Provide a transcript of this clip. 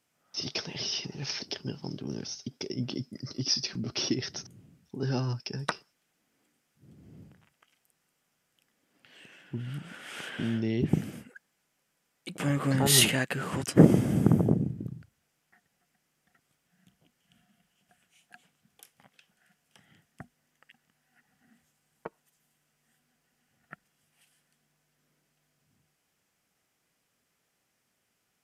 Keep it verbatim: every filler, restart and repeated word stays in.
Ik kan er geen flikker meer van doen. Dus ik, ik, ik, ik, ik zit geblokkeerd. Ja, kijk. Nee. Ik ben gewoon een schakengod.